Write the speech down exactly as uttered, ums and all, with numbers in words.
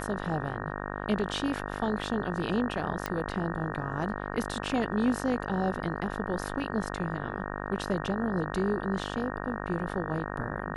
gates of heaven. And a chief function of the angels who attend on God is to chant music of ineffable sweetness to him, which they generally do in the shape of beautiful white birds.